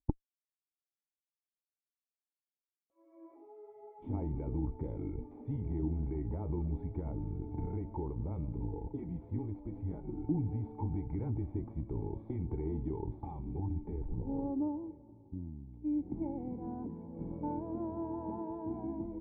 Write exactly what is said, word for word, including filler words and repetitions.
Chayla Durcal sigue un legado musical, recordando edición especial, un disco de grandes éxitos, entre ellos Amor Eterno. Como quisiera.